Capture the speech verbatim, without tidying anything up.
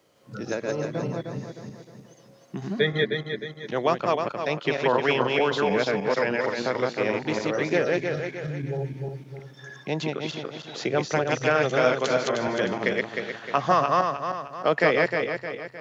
Is that good? Mm-hmm. Thank you, thank you, thank you. You're welcome. Oh, welcome. Thank you for reinforcing that. Sigan practicando cada cosa. Ajá, ajá. Okay, okay, okay.